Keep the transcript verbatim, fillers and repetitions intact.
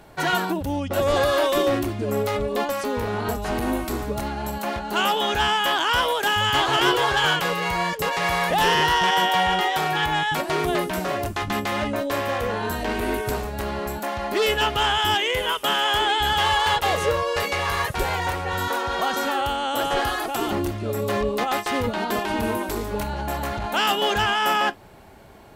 Chakubuyo Ahora, ahora, ahora Inama, inama Ahora